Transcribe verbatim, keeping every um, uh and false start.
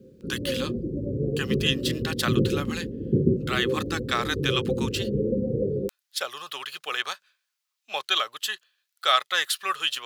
ଦେଖିଲ କେମିତି ଇଞ୍ଜିନଟା ଚାଲୁଥିଲା ବେଳେ ଡ୍ରାଇଭର ତା କାରରେ ତେଲ ପକଉଛି। ଚାଲୁନ ଦୌଡ଼ିକି ପଳେଇବା, ମତେ ଲାଗୁଛି କାରଟା ଏକ୍ସପ୍ଲୋଡ୍ ହୋଇଯିବ।